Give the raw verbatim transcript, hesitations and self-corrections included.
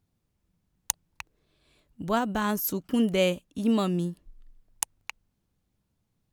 Buah ban sukun dɛ imɔmi.